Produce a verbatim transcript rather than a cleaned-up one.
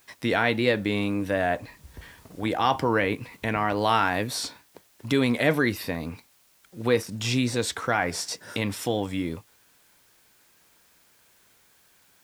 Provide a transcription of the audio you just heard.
The idea being that we operate in our lives doing everything with Jesus Christ in full view.